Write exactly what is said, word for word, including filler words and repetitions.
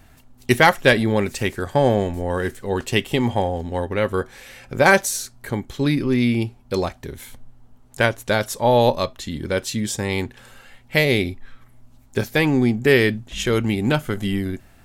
If after that you want to take her home, or if or take him home, or whatever, that's completely elective. That's that's all up to you. That's you saying, hey, the thing we did showed me enough of you